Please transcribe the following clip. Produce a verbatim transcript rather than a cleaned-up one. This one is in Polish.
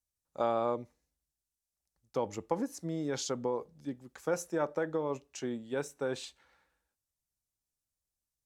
Um, dobrze, powiedz mi jeszcze, bo jakby kwestia tego, czy jesteś